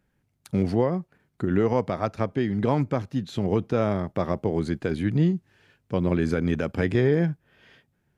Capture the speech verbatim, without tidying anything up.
On voit que l'Europe a rattrapé une grande partie de son retard par rapport aux États-Unis pendant les années d'après-guerre